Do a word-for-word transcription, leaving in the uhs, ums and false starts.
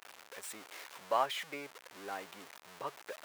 ꯑꯁꯤ ꯕꯥꯁꯨꯗꯦꯕ ꯂꯥꯏꯒꯤ ꯚꯛꯇ